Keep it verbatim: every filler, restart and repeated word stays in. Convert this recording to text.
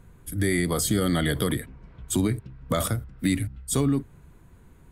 de evasión aleatoria. Sube, baja, vira, solo